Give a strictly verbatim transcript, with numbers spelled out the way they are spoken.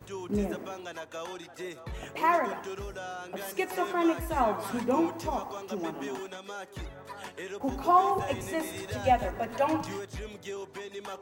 new. Paradox of schizophrenic selves who don't talk to one another, who coexist together but don't